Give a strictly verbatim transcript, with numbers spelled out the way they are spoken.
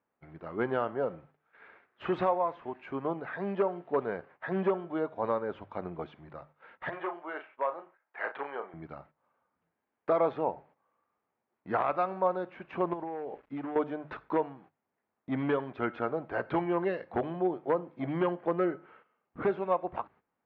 왜냐하면 수사와 소추는 행정권의, 행정부의 권한에 속하는 것입니다. 행정부의 수반은 대통령입니다. 따라서 야당만의 추천으로 이루어진 특검 임명 절차는 대통령의 공무원 임명권을 훼손하고 박